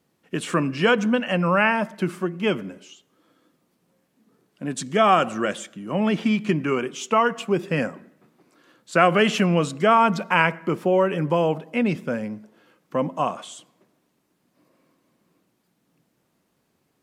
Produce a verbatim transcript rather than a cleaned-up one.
It's from judgment and wrath to forgiveness. And it's God's rescue. Only He can do it. It starts with Him. Salvation was God's act before it involved anything from us.